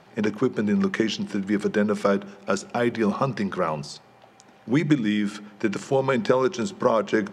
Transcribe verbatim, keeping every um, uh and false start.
and equipment in locations that we have identified as ideal hunting grounds. We believe that the former intelligence project